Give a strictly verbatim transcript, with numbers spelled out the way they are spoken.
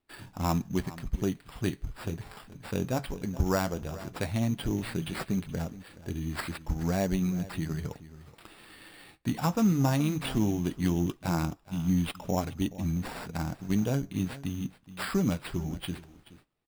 um, with a complete clip. So, the, so that's what the grabber does. It's a hand tool, so just think about that it is just grabbing material. The other main tool that you'll uh, use quite a bit in this uh, window is the trimmer tool, which is